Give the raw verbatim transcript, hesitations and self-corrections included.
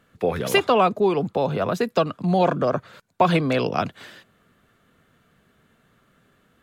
pohjalla. Sitten ollaan kuilun pohjalla. Sitten on Mordor pahimmillaan.